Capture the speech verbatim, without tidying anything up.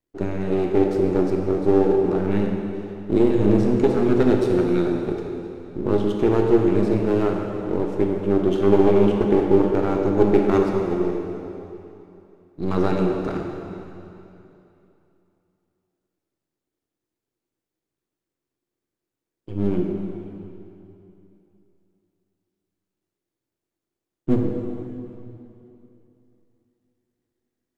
एक एक single single जो गाने ये हनी सिंह के समय तक अच्छे लगने लगते थे, बस उसके बाद जो हनी सिंह गया और फिर जो दूसरे लोगों ने उसको टेक ओवर करा तो वो बेकार सा हो गया, मज़ा नहीं आता। हम्म